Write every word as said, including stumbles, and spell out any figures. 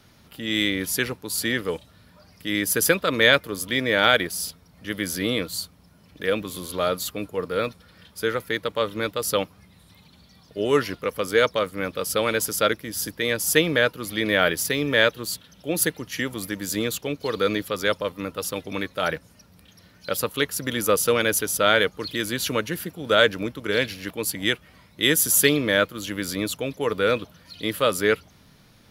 que seja possível que sessenta metros lineares de vizinhos, de ambos os lados concordando, seja feita a pavimentação. Hoje, para fazer a pavimentação, é necessário que se tenha cem metros lineares, cem metros consecutivos de vizinhos concordando em fazer a pavimentação comunitária. Essa flexibilização é necessária porque existe uma dificuldade muito grande de conseguir esses cem metros de vizinhos concordando em fazer